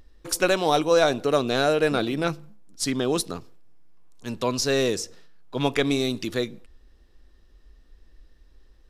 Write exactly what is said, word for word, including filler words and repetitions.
extremo, algo de aventura, donde hay adrenalina, sí me gusta. Entonces, como que me identifiqué